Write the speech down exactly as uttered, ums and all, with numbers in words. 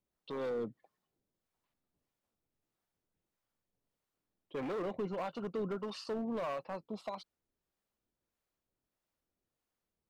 对，对，没有人会说啊，这个豆汁都馊了，它都发。